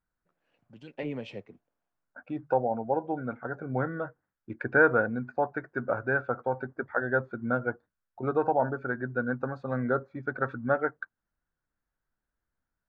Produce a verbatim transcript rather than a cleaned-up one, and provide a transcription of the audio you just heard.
بدون اي مشاكل. اكيد طبعا. وبرضه من الحاجات المهمه الكتابه، ان انت تقعد تكتب اهدافك، تقعد تكتب حاجه جت في دماغك. كل ده طبعا بيفرق جدا. ان انت مثلا جت في فكره في دماغك